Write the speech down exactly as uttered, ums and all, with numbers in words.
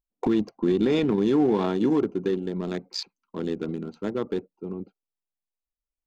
Kuid kui Leenu juua juurde tellima läks, oli ta minus väga pettunud.